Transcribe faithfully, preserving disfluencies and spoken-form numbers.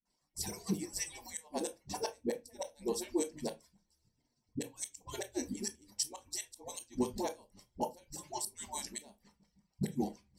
새로운 인생을 부여하는 하나의 멘트라는 것을 보여줍니다. 영화의 초반에는 이들이 주만지에 적응하지 못하여 어설픈 모습을 보여줍니다. 그리고